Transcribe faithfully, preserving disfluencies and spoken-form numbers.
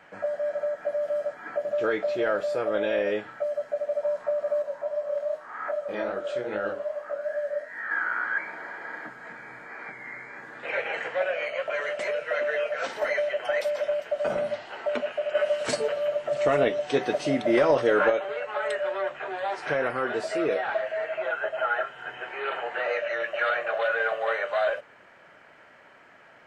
Drake T R seven A and our tuner. Trying to get the T B L here, but it's kind of hard to see it.